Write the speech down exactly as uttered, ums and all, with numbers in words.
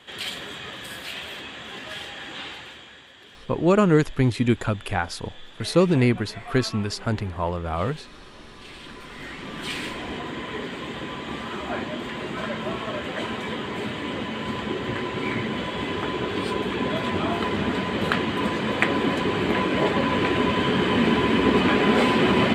But what on earth brings you to Cub Castle? For so the neighbors have christened this hunting hall of ours.